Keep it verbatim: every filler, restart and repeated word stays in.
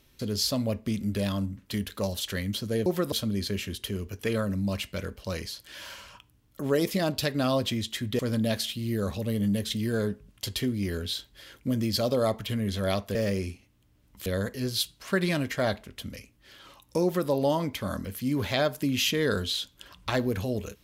It is somewhat beaten down due to Gulfstream, so they have overlooked some of these issues too, but they are in a much better place. Raytheon Technologies today for the next year, holding it in the next year to two years, when these other opportunities are out there, there is pretty unattractive to me. Over the long term, if you have these shares, I would hold it.